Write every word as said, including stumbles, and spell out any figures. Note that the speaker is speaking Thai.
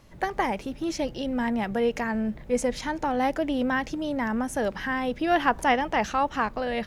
ตั้งแต่ที่พี่เช็คอินมาเนี่ยบริการรีเซพชันตอนแรกก็ดีมากที่มีน้ำมาเสิร์ฟให้พี่ประทับใจตั้งแต่เข้าพักเลย